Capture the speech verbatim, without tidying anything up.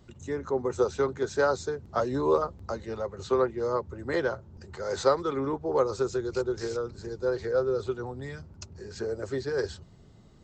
Cualquier conversación que se hace ayuda a que la persona que va primera, encabezando el grupo para ser secretario general, secretario general de Naciones Unidas, eh, se beneficie de eso.